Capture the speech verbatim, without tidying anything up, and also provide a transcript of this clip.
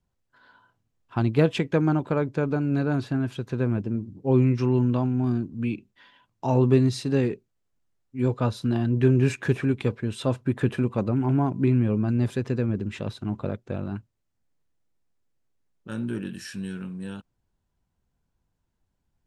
Hani gerçekten ben o karakterden nedense nefret edemedim. Oyunculuğundan mı bir albenisi de yok aslında. Yani dümdüz kötülük yapıyor. Saf bir kötülük adam ama bilmiyorum, ben nefret edemedim şahsen o karakterden. Ben de öyle düşünüyorum ya.